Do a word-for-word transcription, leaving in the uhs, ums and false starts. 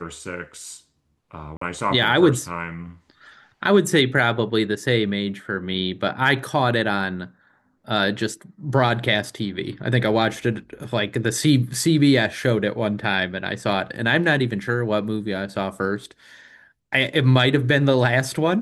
or six. Uh, when I saw it Yeah, for I the would first time, I would say probably the same age for me, but I caught it on uh just broadcast T V. I think I watched it like the C CBS showed it one time and I saw it and I'm not even sure what movie I saw first. I, it might have been the last one